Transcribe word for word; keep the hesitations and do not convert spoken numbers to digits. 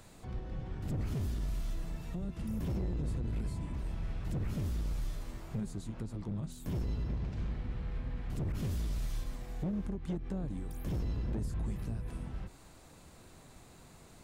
Aquí tienes el recibo. ¿Necesitas algo más? Un propietario descuidado.